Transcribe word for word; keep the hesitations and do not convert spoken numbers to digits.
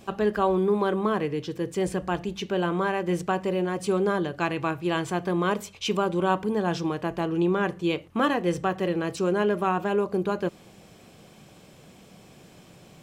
Apel ca un număr mare de cetățeni să participe la marea dezbatere națională, care va fi lansată marți și va dura până la jumătatea lunii martie. Marea dezbatere națională va avea loc în toată